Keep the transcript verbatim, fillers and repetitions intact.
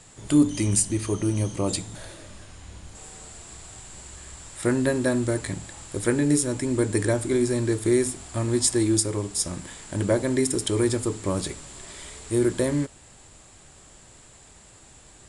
Two things before doing your project: front end and back end. The front end is nothing but the graphical user interface on which the user works on, and the back end is the storage of the project. Every time